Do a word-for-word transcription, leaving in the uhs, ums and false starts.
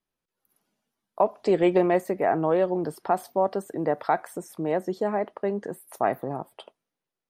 Ob die regelmäßige Erneuerung des Passwortes in der Praxis mehr Sicherheit bringt, ist zweifelhaft.